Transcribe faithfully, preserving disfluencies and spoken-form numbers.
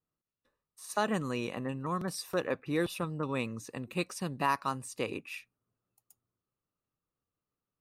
Suddenly, an enormous foot appears from the wings and kicks him back on stage.